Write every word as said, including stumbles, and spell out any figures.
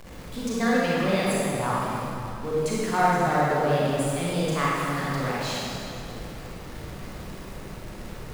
He did not even glance at the balcony, with two cars barred away against any attack from that direction.